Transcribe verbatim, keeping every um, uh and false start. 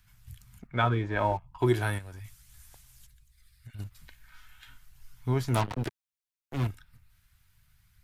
나도 이제 어 거기를 다니는 거지. 음. 훨씬 낫고. 음.